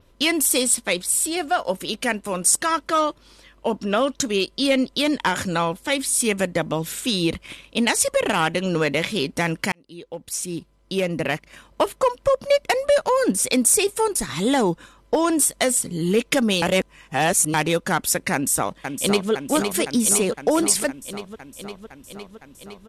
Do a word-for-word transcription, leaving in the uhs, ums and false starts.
een ses vyf sewe of u kan vir ons skakel op nul twee een een agt nul vyf sewe vier vier en as u berading nodig het, dan kan u opsie een druk of kom pop net in by ons en sê vir ons hallo. Ons is lekker mense, is Radio Kaapse Kansel. En ek wil ook vir u sê, ons